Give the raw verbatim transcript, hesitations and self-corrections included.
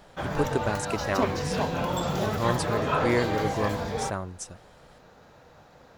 He put the basket down and stopped, and Hans heard a queer little grumbling sound inside.